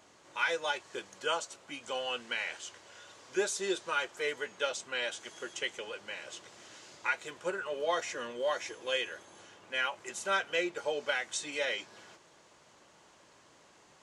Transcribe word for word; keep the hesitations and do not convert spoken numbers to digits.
I like the Dust B Gone mask. This is my favorite dust mask and particulate mask. I can put it in a washer and wash it later. Now, it's not made to hold back C A,